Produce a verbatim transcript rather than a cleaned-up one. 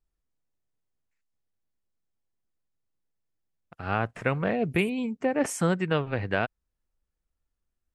A trama é bem interessante, na verdade.